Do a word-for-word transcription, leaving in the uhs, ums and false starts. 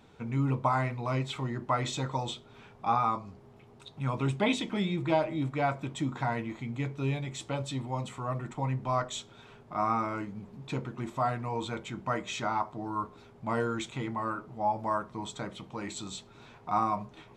new to buying lights for your bicycles. Um, you know, there's basically you've got you've got the two kind. You can get the inexpensive ones for under twenty bucks. Uh, you can typically find those at your bike shop or Myers, Kmart, Walmart, those types of places. Um,